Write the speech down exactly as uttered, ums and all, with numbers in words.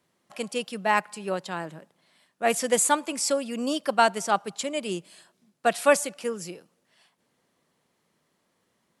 can take you back to your childhood, right? So there's something so unique about this opportunity, but first it kills you.